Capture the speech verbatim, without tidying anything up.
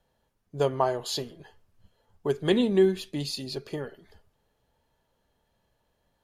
The Miocene, with many new species appearing.